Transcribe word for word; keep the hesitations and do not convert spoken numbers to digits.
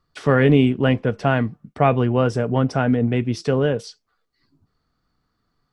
for any length of time probably was at one time and maybe still is.